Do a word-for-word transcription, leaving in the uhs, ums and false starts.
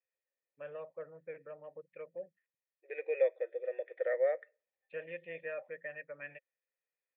मैं लॉक कर दूं फिर ब्रह्मपुत्र को? बिल्कुल लॉक कर दो ब्रह्मपुत्र को आप। चलिए ठीक है, आपके कहने पे मैंने